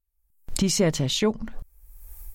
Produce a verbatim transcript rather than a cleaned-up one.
Dissertation.